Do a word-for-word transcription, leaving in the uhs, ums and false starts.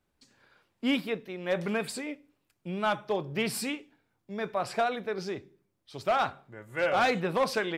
είχε την έμπνευση να τον ντύσει με Πασχάλη Τερζή. Σωστά. Βεβαίως. Άιντε, δώσε λίγο.